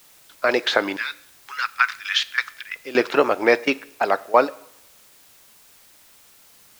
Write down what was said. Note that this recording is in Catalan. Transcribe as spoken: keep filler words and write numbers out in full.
han examinat una part de l'espectre electromagnètic a la qual